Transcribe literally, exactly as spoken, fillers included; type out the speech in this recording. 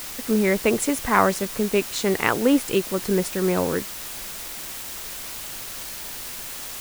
from here thinks his powers of conviction at least equal to Mister Milward.